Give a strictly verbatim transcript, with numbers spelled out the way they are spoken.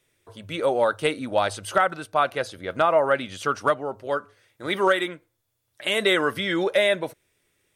B O R K E Y. Subscribe to this podcast if you have not already. Just search Rebel Report and leave a rating and a review. And before